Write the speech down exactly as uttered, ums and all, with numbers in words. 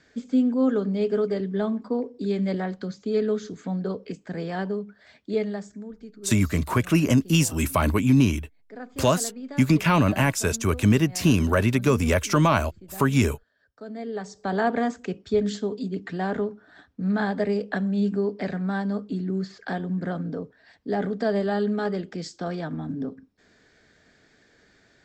Distingo lo negro del blanco y en el alto cielo su fondo estrellado y en las multitudes. So you can quickly and easily find what you need. Plus, you can count on access to a committed team ready to go the extra mile for you. Con él las palabras que pienso y declaro, madre, amigo, hermano y luz alumbrando, la ruta del alma del que estoy amando.